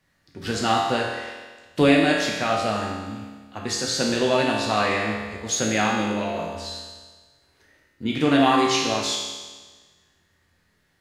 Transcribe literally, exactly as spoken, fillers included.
Dobře znáte, to je mé přikázání, abyste se milovali navzájem, jako jsem já miloval vás. Nikdo nemá větší lásku,